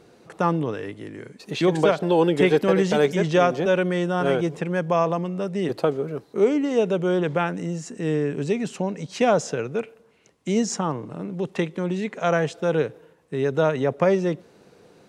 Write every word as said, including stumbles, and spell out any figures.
dolayı geliyor. İşin Yoksa teknolojik icatları meydana evet. getirme bağlamında değil. E, tabii hocam. Öyle ya da böyle ben e, özellikle son iki asırdır insanlığın bu teknolojik araçları ya da yapay zeka